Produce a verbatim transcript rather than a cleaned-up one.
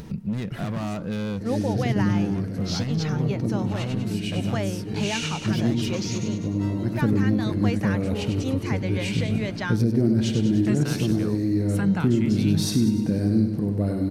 如果未来是一场演奏会，我会培养好他的学习力，让他能挥洒出精彩的人生乐章。三大学习。